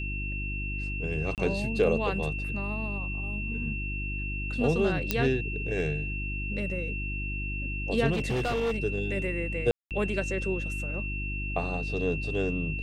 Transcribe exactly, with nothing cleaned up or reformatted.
네 약간 어 쉽지 너무 않았던 안 것 같아요. 좋구나. 아. 네. 그나저나 저는 이야 제 예. 네네. 어 이야기 저는 제일 듣다 좋았을 보니 때는 네네네네. 네. 어디가 제일 좋으셨어요? 아 저는 저는